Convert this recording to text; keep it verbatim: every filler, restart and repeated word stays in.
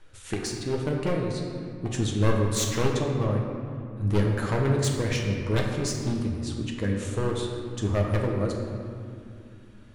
Fixity of her gaze, which was levelled straight on mine, and the uncommon expression of breathless eagerness which gave force to her otherwise